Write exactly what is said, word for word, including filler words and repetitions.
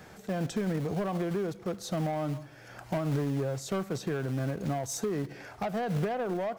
thin to me, but what I'm going to do is put some on on the uh, surface here in a minute, and I'll see. I've had better luck